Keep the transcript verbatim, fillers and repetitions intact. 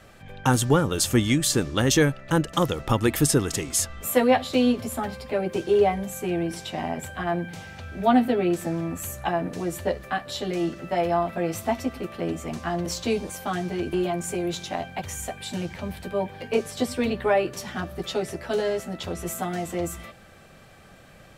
as well as for use in leisure and other public facilities. So we actually decided to go with the E N series chairs. Um, one of the reasons um, was that actually they are very aesthetically pleasing, and the students find the E N series chair exceptionally comfortable. It's just really great to have the choice of colours and the choice of sizes.